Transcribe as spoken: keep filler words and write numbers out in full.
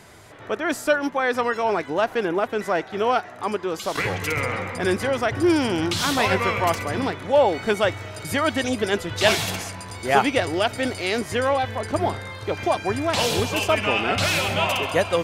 But there's certain players that were going like Leffen, and Leffen's like, you know what, I'm gonna do a sub goal. And then Zero's like, hmm, I might enter Frostbite. And I'm like, whoa, because like Zero didn't even enter Genesis. Yeah. So if you get Leffen and Zero at front, come on. Yo, Pluck, where you at? Where's your sub goal, man? Get those